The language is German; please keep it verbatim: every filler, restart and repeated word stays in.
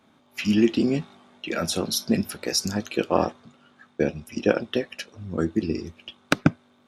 Viele Dinge, die ansonsten in Vergessenheit geraten, werden wiederentdeckt und neu belebt.